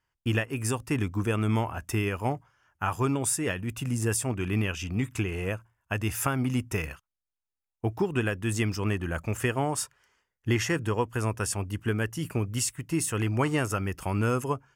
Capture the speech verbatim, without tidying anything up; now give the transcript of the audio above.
il a exhorté le gouvernement à Téhéran à renoncer à l'utilisation de l'énergie nucléaire à des fins militaires. Au cours de la deuxième journée de la conférence, les chefs de représentation diplomatique ont discuté sur les moyens à mettre en œuvre